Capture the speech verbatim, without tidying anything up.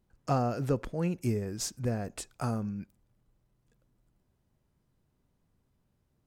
Uh, the point is that um,